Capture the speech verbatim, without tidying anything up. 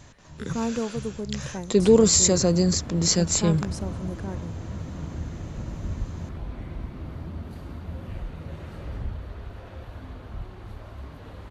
Ты дура, сейчас одиннадцать пятьдесят семь.